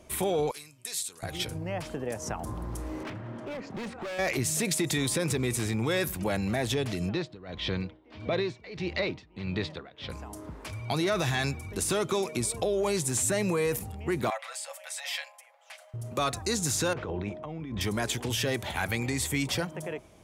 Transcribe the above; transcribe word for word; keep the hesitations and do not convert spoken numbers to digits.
four in this direction. Nesta direção. This square is sixty-two centimeters in width when measured in this direction, but is eighty-eight in this direction. On the other hand, the circle is always the same width regardless of position. But is the circle the only geometrical shape having this feature?